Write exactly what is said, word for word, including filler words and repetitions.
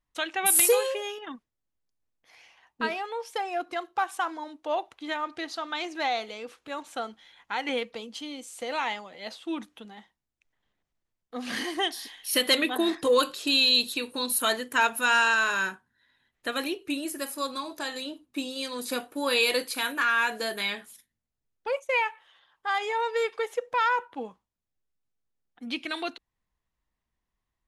Só ele tava bem Sim. novinho. Aí eu não sei, eu tento passar a mão um pouco, porque já é uma pessoa mais velha. Aí eu fico pensando, ah, de repente, sei lá, é, é surto, né? Você até me Mas- contou que, que o console tava, tava limpinho. Você até falou, não, tá limpinho, não tinha poeira, tinha nada, né? Pois é. Aí ela veio com esse papo de que não botou.